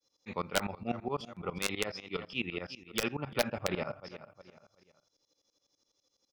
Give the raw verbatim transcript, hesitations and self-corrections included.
encontramos musgos, bromelias y orquídeas, y algunas plantas variadas.